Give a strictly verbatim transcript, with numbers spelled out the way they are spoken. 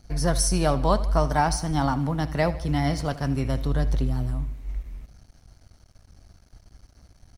Per exercir el vot caldrà assenyalar amb una creu quina és la candidatura triada.